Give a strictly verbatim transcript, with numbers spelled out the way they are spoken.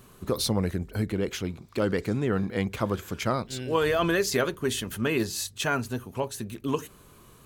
we've got someone who can who could actually go back in there and, and cover for Chance. Mm. Well, yeah, I mean, that's the other question for me is Chance Nickel Clocks to get, look